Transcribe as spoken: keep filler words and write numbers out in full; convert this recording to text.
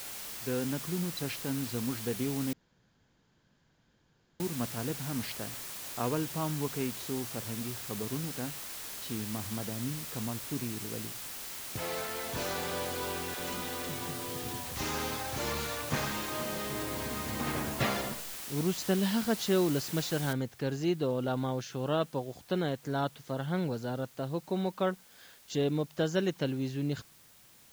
د نکلونو څښتن زموږ د دې اونۍ نور مطالب هم شته. اول پام وکئ څو فرهنګي خبرونو ته چې محمد امین کمالپوري لولي. وروسته له هغه چې ولسمشر حامد کرزي د علماو شورا په غوښتنه اطلاعات و فرهنګ وزارت ته حکم وکړ چې مبتذلې تلویزیوني